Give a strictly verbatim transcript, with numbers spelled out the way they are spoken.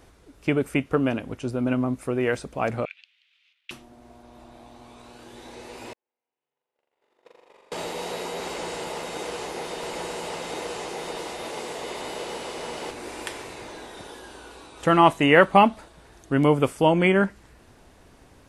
cubic feet per minute, which is the minimum for the air-supplied hood. Turn off the air pump, remove the flow meter,